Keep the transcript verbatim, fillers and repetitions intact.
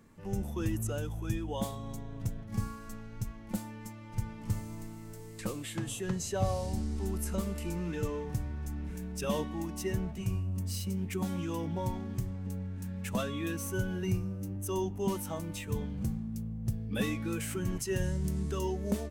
不会再回望。城市喧嚣不曾停留，脚步坚定，心中有梦。穿越森林，走过苍穹，每个瞬间都无